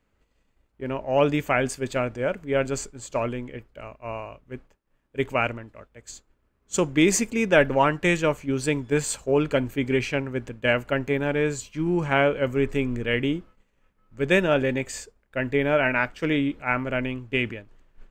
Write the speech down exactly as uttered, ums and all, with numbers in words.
you know, all the files which are there. We are just installing it uh, uh, with requirement.txt. So basically the advantage of using this whole configuration with the dev container is you have everything ready within a Linux container, and actually I am running Debian.